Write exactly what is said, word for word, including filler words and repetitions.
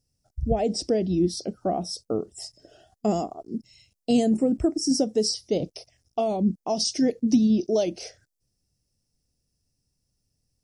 widespread use across Earth. Um, and for the purposes of this fic, um, Austra- the, like,